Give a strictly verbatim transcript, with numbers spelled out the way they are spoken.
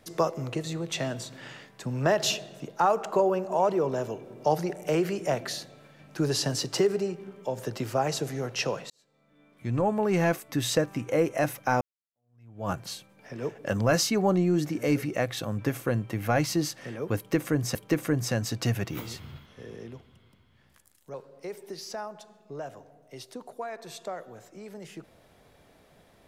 This button gives you a chance to match the outgoing audio level of the A V X to the sensitivity of the device of your choice. You normally have to set the A F out only once. Hello? Unless you want to use the A V X on different devices Hello? with different, different sensitivities. Hello? Well, if the sound level is too quiet to start with, even if you